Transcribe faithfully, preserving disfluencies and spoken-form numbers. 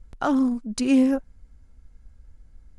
Oh, dear.